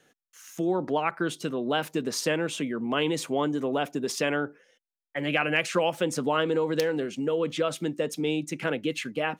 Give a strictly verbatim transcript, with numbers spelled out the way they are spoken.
four blockers to the left of the center, so you're minus one to the left of the center. And they got an extra offensive lineman over there, and there's no adjustment that's made to kind of get your gap